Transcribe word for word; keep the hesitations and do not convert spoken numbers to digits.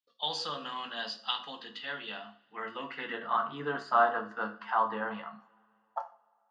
also known as apodicteria, were located on either side of the caldarium.